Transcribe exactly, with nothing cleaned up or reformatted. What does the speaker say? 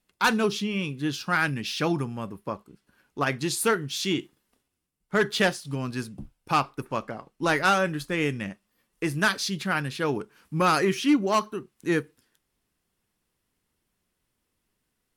I know she ain't just trying to show the motherfuckers. Like, just certain shit. Her chest gonna just pop the fuck out. Like, I understand that. It's not she trying to show it. Ma, if she walked, if